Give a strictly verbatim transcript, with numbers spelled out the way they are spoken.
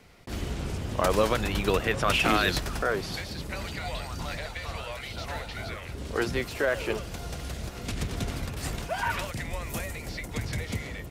Oh, I love when an eagle hits on time. Jesus Christ. This is Pelican one. I have visual on the extraction zone. Where's the extraction?